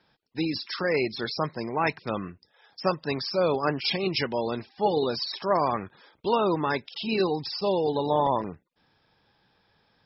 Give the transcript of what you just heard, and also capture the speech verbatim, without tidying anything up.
These trades are something like them, something so unchangeable and full as strong, blow my keeled soul along.